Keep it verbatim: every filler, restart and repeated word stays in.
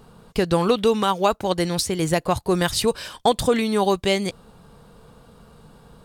dans l'Audomarois pour dénoncer les accords commerciaux entre l'Union européenne